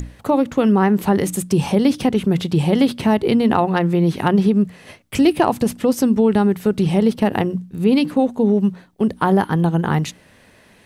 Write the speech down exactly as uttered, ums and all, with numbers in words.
Korrektur in meinem Fall ist es die Helligkeit. Ich möchte die Helligkeit in den Augen ein wenig anheben. Klicke auf das Plus-Symbol, damit wird die Helligkeit ein wenig hochgehoben und alle anderen Einstellungen.